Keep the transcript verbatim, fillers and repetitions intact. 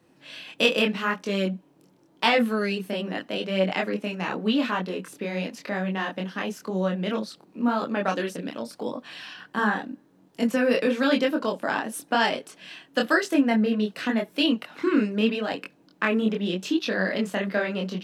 It impacted everything that they did, everything that we had to experience growing up in high school and middle school. Well, my brother's in middle school. Um, and so it was really difficult for us. But the first thing that made me kind of think, hmm, maybe like I need to be a teacher instead of going into